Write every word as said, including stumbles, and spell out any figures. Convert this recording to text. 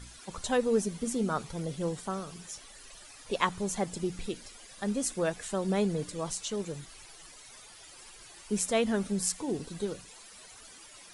October was a busy month on the hill farms. The apples had to be picked, and this work fell mainly to us children. We stayed home from school to do it.